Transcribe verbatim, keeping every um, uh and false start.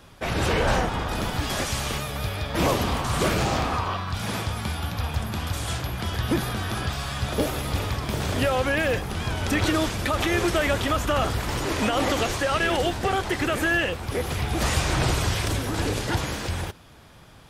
やべえ、敵の家系部隊が来ました。なんとかしてあれを追っ払ってください。